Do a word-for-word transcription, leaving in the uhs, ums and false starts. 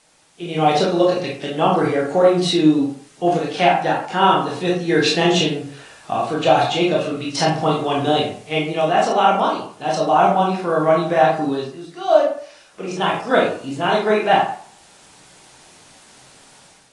you know, I took a look at the, the number here. According to over the cap dot com, the fifth year extension uh, for Josh Jacobs would be ten point one million dollars. And, you know, that's a lot of money. That's a lot of money for a running back who is, is good, but he's not great. He's not a great back.